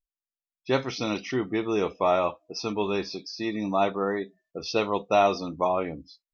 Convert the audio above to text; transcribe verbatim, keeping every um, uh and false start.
Jefferson, a true bibliophile, assembled a succeeding library of several thousand volumes.